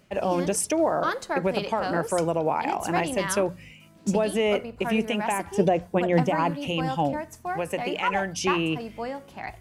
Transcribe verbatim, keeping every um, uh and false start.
had owned a store with a partner for a little while. And, and I said, now. so was it, if you think back to like when your dad came home, was it the energy